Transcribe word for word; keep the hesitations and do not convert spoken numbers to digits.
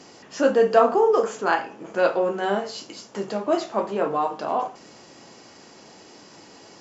So the doggo looks like the owner. She, the doggo is probably a wild dog.